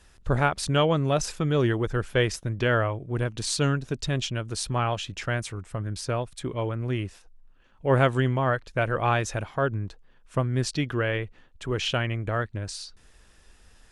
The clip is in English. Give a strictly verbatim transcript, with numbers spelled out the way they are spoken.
Perhaps no one less familiar with her face than Darrow would have discerned the tension of the smile she transferred from himself to Owen Leith, or have remarked that her eyes had hardened from misty gray to a shining darkness.